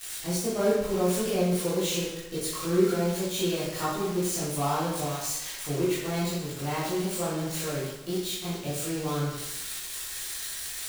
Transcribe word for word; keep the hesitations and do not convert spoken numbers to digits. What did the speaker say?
As the boat put off again for the ship, its crew going for cheer, coupled with some vile advice, for which Brandon would gladly have run them through, each and every one.